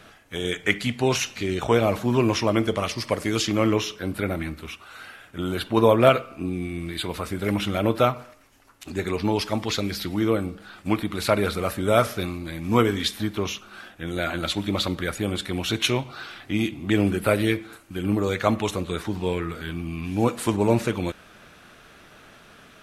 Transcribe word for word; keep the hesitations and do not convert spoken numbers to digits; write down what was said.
eh, equipos que juegan al fútbol no solamente para sus partidos, sino en los entrenamientos. Les puedo hablar, y se lo facilitaremos en la nota, de que los nuevos campos se han distribuido en múltiples áreas de la ciudad, en, en nueve distritos en, la, en las últimas ampliaciones que hemos hecho, y viene un detalle del número de campos tanto de fútbol, en, fútbol once como